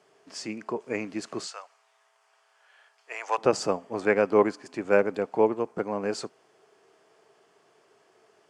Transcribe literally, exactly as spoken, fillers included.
cinco em discussão. Em votação, os vereadores que estiverem de acordo permaneçam